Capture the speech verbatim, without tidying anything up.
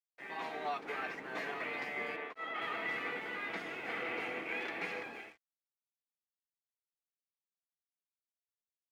Follow up last night.